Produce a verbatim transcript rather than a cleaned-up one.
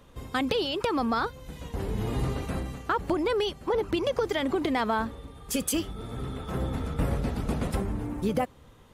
అంటే ఏంటమ్మమ్మా? ఆ పున్నమి మన పిన్ని కూతురు అనుకుంటున్నావా? చిచ్చి, ఇద